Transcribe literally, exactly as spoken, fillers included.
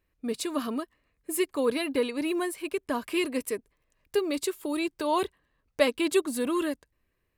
مےٚ چھ وہمہ ز کورئیر ڈلیوری منٛز ہیٚکہ تاخیر گژھتھ، تہٕ مےٚ چھ فوری طور پیکجک ضروٗرت۔